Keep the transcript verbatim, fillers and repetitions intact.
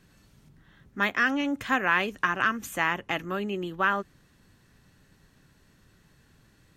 Mae angen cyrraedd ar amser er mwyn i ni weld